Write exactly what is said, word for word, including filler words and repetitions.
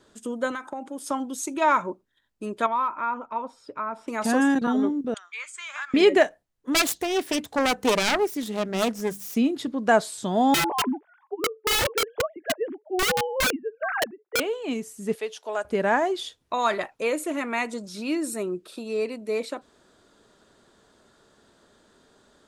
ajuda na compulsão do cigarro. Então, a, a, a, assim, associando Caramba! esse remédio... Amiga, mas tem efeito colateral esses remédios assim, tipo da sono? Tem esses efeitos colaterais? Olha, esse remédio dizem que ele deixa